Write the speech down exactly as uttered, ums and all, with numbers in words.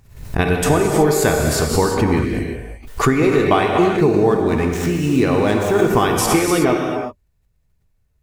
and a twenty-four seven support community. Created by Inc award-winning C E O and certified scaling up